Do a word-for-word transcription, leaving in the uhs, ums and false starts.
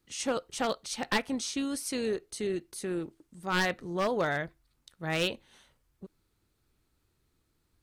cho- cho- cho- I can choose to to to vibe lower, right?